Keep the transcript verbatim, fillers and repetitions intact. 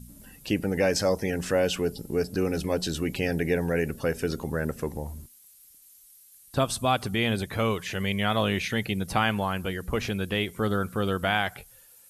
keeping the guys healthy and fresh with, with doing as much as we can to get them ready to play physical brand of football. Tough spot to be in as a coach. I mean, not only are you shrinking the timeline, but you're pushing the date further and further back.